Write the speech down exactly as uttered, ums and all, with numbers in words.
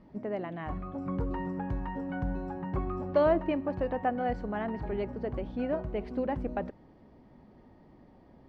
de la nada. Todo el tiempo estoy tratando de sumar a mis proyectos de tejido, texturas y patrones.